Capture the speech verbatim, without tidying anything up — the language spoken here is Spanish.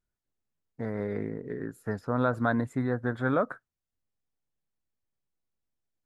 Eh, ¿se son las manecillas del reloj?